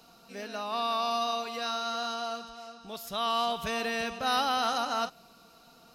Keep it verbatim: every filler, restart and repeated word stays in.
ولایت مسافر بعد